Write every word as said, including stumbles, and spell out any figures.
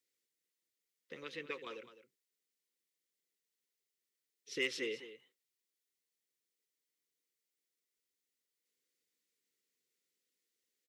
Tengo ciento cuatro. Sí, sí.